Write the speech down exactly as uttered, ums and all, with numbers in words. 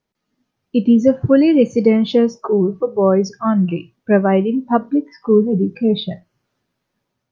It is a fully residential school for boys only, providing public school education.